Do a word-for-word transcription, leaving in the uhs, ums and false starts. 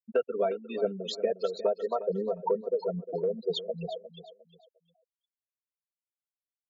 de trobar indis amb mosquets els va tenir encontres amb colons espanyols.